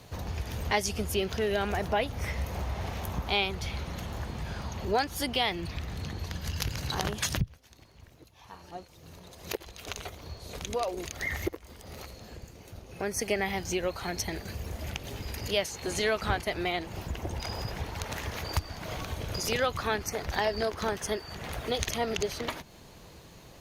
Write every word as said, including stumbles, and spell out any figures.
As you can see, I'm clearly on my bike, and once again, I have, whoa, once again I have zero content. Yes, the zero content man. Zero content, I have no content, nighttime edition.